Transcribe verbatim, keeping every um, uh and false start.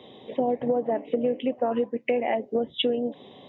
Salt was absolutely prohibited, as was chewing.